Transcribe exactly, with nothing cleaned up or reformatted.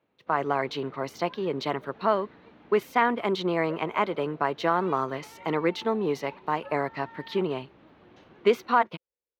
by Lara Jean Korsdecki and Jennifer Pogue, with sound engineering and editing by John Lawless and original music by Erica Percunier. This podcast